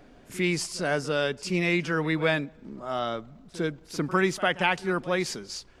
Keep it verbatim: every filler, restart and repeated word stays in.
feasts. As a teenager, we went uh, to some pretty spectacular places.